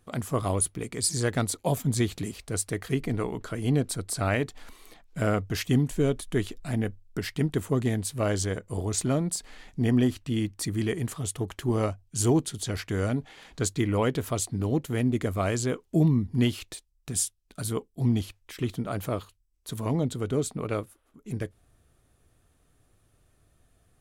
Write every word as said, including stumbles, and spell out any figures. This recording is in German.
ein Vorausblick. Es ist ja ganz offensichtlich, dass der Krieg in der Ukraine zurzeit äh, bestimmt wird durch eine bestimmte Vorgehensweise Russlands, nämlich die zivile Infrastruktur so zu zerstören, dass die Leute fast notwendigerweise, um nicht das, also um nicht schlicht und einfach zu verhungern, zu verdursten oder in der